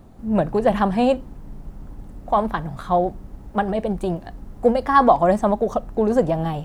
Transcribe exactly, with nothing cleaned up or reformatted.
เหมือนกูจะทำให้ความฝันของเขามันไม่เป็นจริงกูไม่กล้าบอกเขาเลยซ้ำว่ากูกูรู้สึกยังไง